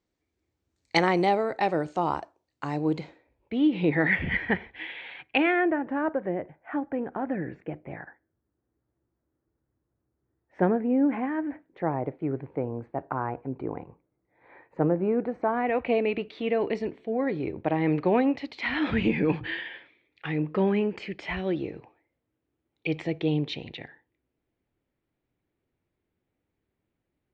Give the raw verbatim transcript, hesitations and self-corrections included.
And I never, ever thought I would be here. And on top of it, helping others get there. Some of you have tried a few of the things that I am doing. Some of you decide, okay, maybe keto isn't for you, but I am going to tell you, I am going to tell you, it's a game changer.